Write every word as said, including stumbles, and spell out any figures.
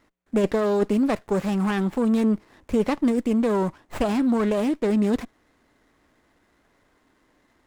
Để cầu tín vật của thành hoàng phu nhân thì các nữ tín đồ sẽ mua lễ tới miếu.